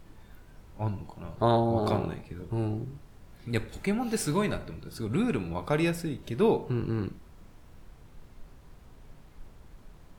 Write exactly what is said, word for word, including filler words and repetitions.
あんのかな、わかんないけど、うん、いやポケモンってすごいなって思った。すごいルールもわかりやすいけど、うんうん、